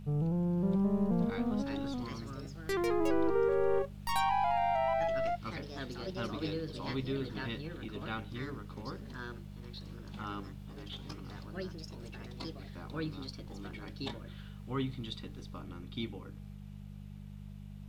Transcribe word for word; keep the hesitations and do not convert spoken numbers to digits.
Alright, let's do this one. Okay, that'll be good. That'll be good. So all we do is we hit either down here, record. Um, um, or you can just hit the track keyboard. Or you can just hit this button on the keyboard. Or you can just hit this button on the keyboard.